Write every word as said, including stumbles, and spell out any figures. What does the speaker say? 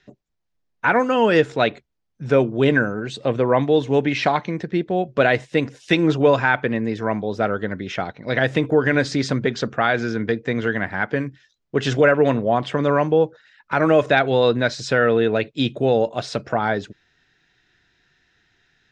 I don't know if like the winners of the Rumbles will be shocking to people, but I think things will happen in these Rumbles that are going to be shocking. Like, I think we're going to see some big surprises and big things are going to happen, which is what everyone wants from the Rumble. I don't know if that will necessarily like equal a surprise.